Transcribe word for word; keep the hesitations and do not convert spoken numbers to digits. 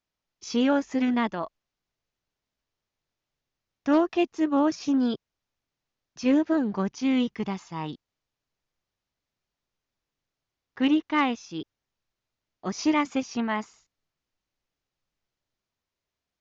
使用するなど。凍結防止に十分ご注意ください。繰り返しお知らせします。